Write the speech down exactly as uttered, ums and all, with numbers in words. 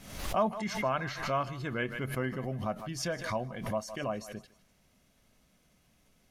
Auch die spanischsprachige Weltbevölkerung hat bisher kaum etwas geleistet.